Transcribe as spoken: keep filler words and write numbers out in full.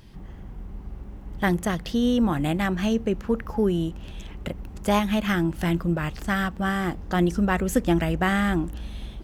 หลังจากที่หมอแนะนำให้ไปพูดคุยแจ้งให้ทางแฟนคุณบาสทราบว่าตอนนี้คุณบาสรู้สึกอย่างไรบ้าง